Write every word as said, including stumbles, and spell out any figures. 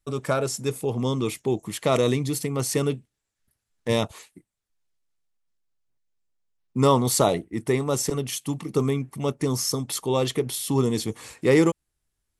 do cara se deformando aos poucos. Cara, além disso, tem uma cena. É, não, não sai. E tem uma cena de estupro também com uma tensão psicológica absurda nesse filme. E aí